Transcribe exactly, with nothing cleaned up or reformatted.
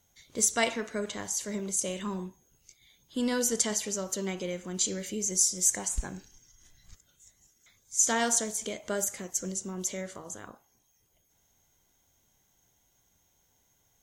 despite her protests for him to stay at home. He knows the test results are negative when she refuses to discuss them. Stiles starts to get buzz cuts when his mom's hair falls out.